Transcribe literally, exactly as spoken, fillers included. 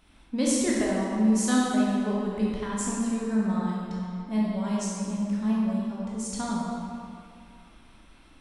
Mister Bell knew something of what would be passing through her mind, and wisely and kindly held his tongue.